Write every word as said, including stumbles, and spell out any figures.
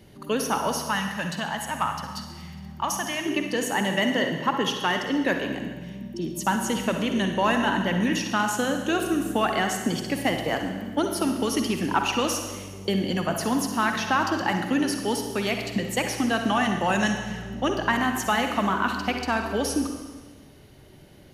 größer ausfallen könnte als erwartet. Außerdem gibt es eine Wende im Pappelstreit in Göggingen. Die zwanzig verbliebenen Bäume an der Mühlstraße dürfen vorerst nicht gefällt werden. Und zum positiven Abschluss: Im Innovationspark startet ein grünes Großprojekt mit sechshundert neuen Bäumen und einer zwei Komma acht Hektar großen